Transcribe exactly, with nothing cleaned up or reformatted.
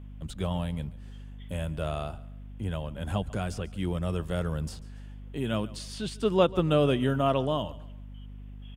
going and and uh, you know and, and help guys like you and other veterans, you know, just to let them know that you're not alone.